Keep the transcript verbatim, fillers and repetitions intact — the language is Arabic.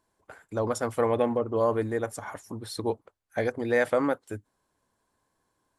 لو مثلا في رمضان برضو اه بالليل اتسحر فول بالسجق، حاجات من اللي هي فاهمة تت-